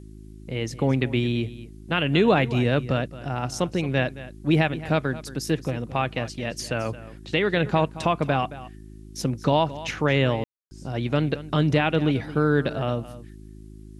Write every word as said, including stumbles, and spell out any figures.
is going to be not a new idea, but uh, something that we haven't covered specifically on the podcast yet. So today we're going to talk about some golf trails. Uh, you've un- undoubtedly heard of